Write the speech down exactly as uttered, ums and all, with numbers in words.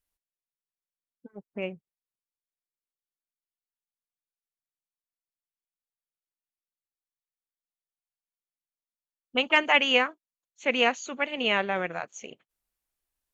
Ok. Me encantaría. Sería súper genial, la verdad, sí.